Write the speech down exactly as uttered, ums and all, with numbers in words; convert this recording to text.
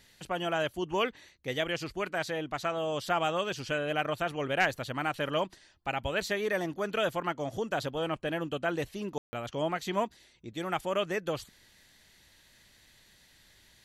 Española de fútbol, que ya abrió sus puertas el pasado sábado de su sede de Las Rozas, volverá esta semana a hacerlo para poder seguir el encuentro de forma conjunta. Se pueden obtener un total de cinco entradas como máximo y tiene un aforo de dos.